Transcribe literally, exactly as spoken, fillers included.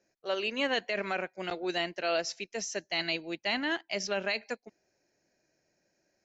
La línia de terme reconeguda entre les fites setena i vuitena és la recta commutativa.